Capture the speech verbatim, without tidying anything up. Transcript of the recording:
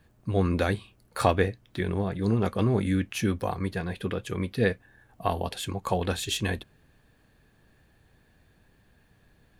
問題、壁っていうのは世の中の YouTuber みたいな人たちを見て、ああ、私も顔出ししないと。